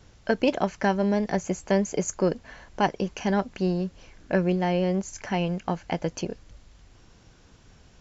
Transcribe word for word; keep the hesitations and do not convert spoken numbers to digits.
A bit of government assistance is good but IT cannot be A reliance kind of attitude